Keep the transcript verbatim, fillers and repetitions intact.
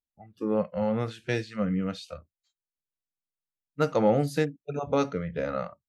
本当だ。あ同じページ今見ました。なんかまあ温泉テーマパークみたいな